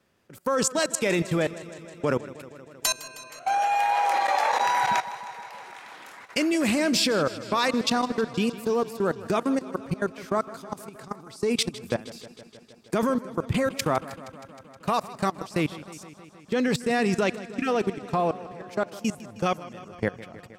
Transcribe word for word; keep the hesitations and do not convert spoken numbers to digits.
But first, let's get into it. What a week. In New Hampshire, Biden challenger Dean Phillips through a government-prepared truck coffee conversations event. Government-prepared truck coffee conversations. Do you understand? He's like, you know, like when you call it a repair truck, he's the government repair truck.